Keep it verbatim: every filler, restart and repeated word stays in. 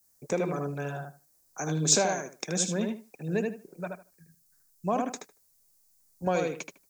بيتكلم عن عن المساعد، كان اسمه ايه؟ كان نت لا مارك مايك